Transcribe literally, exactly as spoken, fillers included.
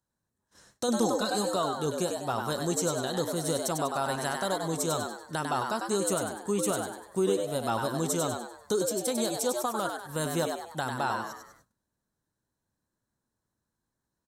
Tuân thủ các yêu cầu điều kiện bảo vệ môi trường đã được phê duyệt trong báo cáo đánh giá tác động môi trường, đảm bảo các tiêu chuẩn, quy chuẩn, quy định về bảo vệ môi trường, tự chịu trách nhiệm trước pháp luật về việc đảm bảo